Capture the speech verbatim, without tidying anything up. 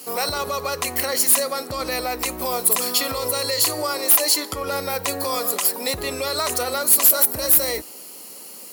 na lava va ti-crash se va ntolela tiphondzo xilondza lexiwani se xi tlula na tikhondzo ni tinwela byala nsusa stress